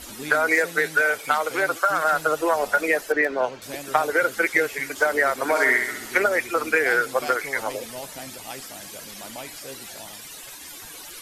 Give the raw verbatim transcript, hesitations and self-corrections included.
ஜாலியா பேச நாலு பேர் தான் அவங்க தனியா தெரியணும், நாலு பேரை சிரிக்க வச்சுக்கிட்டு ஜாலியா அந்த மாதிரி சின்ன வயசுல இருந்து வந்த விஷயம்.